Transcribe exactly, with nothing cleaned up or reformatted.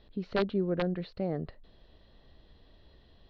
He said you would understand.